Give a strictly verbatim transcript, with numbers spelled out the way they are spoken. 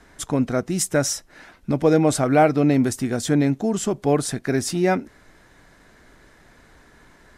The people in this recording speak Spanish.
contratistas. No podemos hablar de una investigación en curso por secrecía.